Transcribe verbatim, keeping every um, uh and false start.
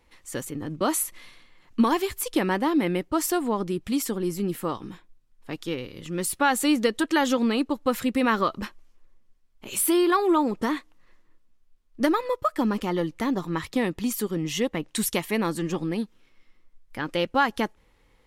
ça c'est notre boss, m'a averti que madame aimait pas ça voir des plis sur les uniformes. Fait que je me suis pas assise de toute la journée pour pas friper ma robe. Et c'est long, longtemps. Demande-moi pas comment qu'elle a le temps de remarquer un pli sur une jupe avec tout ce qu'elle fait dans une journée. Quand elle est pas à quatre